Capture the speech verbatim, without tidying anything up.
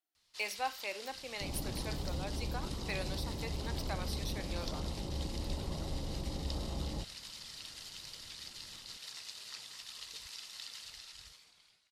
Es va fer una primera inspecció arqueològica, però no s'ha fet una excavació seriosa.